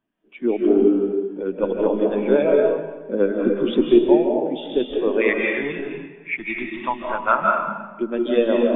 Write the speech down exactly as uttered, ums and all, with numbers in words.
d'ordures ménagères, euh, que tous ces paiements puissent être réalisés chez les débitants de tabac de manière